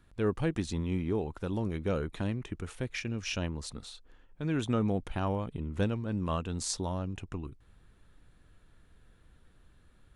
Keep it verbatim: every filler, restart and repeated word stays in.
There are papers in New York that long ago came to perfection of shamelessness, and there is no more power in venom and mud and slime to pollute.